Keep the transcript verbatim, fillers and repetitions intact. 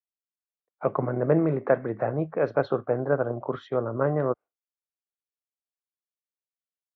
El comandament militar britànic es va sorprendre de la incursió alemanya en el territori.